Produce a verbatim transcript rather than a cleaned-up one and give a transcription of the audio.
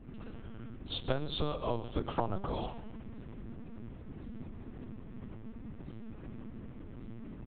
Spencer of the Chronicle.